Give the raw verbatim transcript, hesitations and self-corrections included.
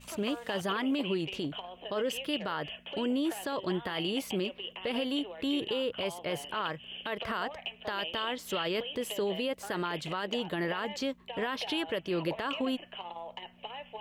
में कज़ान में हुई थी और उसके बाद उन्नीस सौ उनतालीस में पहली T A S S R अर्थात तातार स्वायत्त सोवियत समाजवादी गणराज्य राष्ट्रीय प्रतियोगिता हुई।